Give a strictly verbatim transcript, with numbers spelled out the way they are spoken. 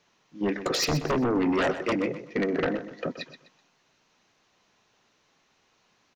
y el cociente de movilidad m tienen gran importancia.